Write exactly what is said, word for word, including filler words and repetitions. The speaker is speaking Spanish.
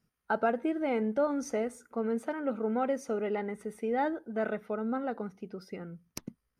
A partir de entonces comenzaron los rumores sobre la necesidad de reformar la Constitución.